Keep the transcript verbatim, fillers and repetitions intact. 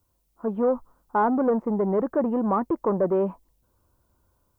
ஐயோ, ஆம்புலன்ஸ் இந்த நெருக்கடியில் மாட்டிக்கொண்டதே.